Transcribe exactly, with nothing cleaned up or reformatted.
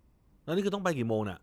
แล้วนี่คือต้องไปกี่โมงเนี่ย